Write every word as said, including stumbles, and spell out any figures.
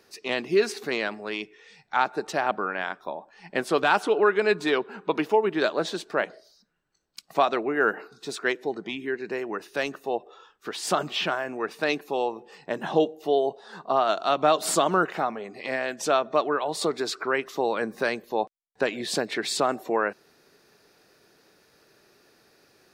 and his family at the tabernacle. And so that's what we're going to do. But before we do that, let's just pray. Father, we're just grateful to be here today. We're thankful for sunshine. We're thankful and hopeful uh, about summer coming. And uh, but we're also just grateful and thankful that you sent your son for us.